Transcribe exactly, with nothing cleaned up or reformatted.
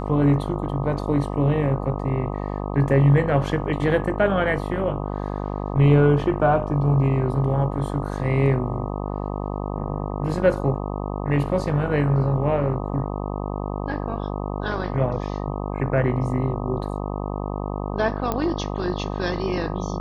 explorer des trucs que tu peux pas trop explorer euh, quand t'es de taille humaine. Alors, je sais pas, je dirais peut-être pas dans la nature, mais euh, je sais pas, peut-être dans des endroits un peu secrets ou... Je sais pas trop. Mais je pense qu'il y a moyen d'aller dans des endroits euh, cool. D'accord. Ah ouais. Genre, je je sais pas, à l'Élysée ou autre. D'accord, oui, tu peux, tu peux aller euh, visiter.